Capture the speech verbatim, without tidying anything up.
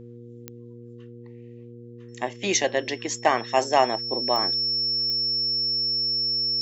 Афиша, Таджикистан, Хазанов, Курбан.